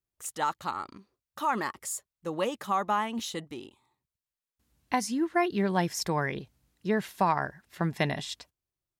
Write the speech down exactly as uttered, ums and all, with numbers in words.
dot com. CarMax, the way car buying should be. As you write your life story, you're far from finished.